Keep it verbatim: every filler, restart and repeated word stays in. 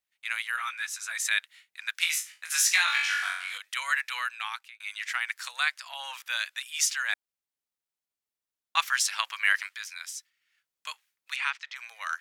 You know, you're on this, as I said, in the piece, it's a scavenger hunt. You go door to door knocking, and you're trying to collect all of the, the Easter egg offers to help American business. But we have to do more.